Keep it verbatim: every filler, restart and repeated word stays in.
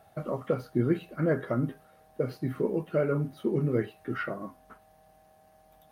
Hat auch das Gericht anerkannt, dass die Verurteilung zu Unrecht geschah.